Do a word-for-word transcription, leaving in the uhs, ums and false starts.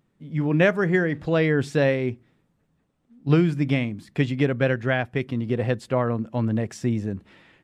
you will never hear a player say, lose the games because you get a better draft pick and you get a head start on, on the next season.